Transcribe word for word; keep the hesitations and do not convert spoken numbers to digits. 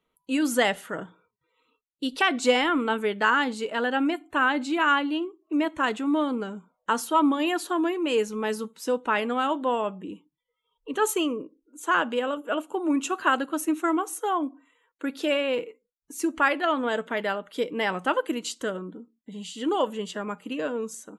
e o Zefra. E que a Jen, na verdade, ela era metade alien e metade humana. A sua mãe é a sua mãe mesmo, mas o seu pai não é o Bob. Então, assim, sabe, ela, ela ficou muito chocada com essa informação. Porque se o pai dela não era o pai dela, porque, né, ela tava acreditando. A gente, de novo, gente, era uma criança.